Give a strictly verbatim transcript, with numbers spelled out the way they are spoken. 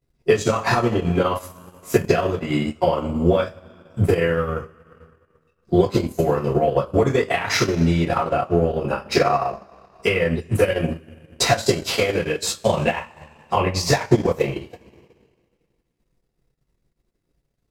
is not having enough fidelity on what they're looking for in the role. Like, what do they actually need out of that role and that job? And then testing candidates on that, on exactly what they need.